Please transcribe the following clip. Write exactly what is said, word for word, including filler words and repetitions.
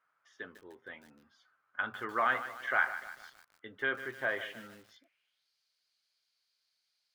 simple things, and to write tracts, interpretations,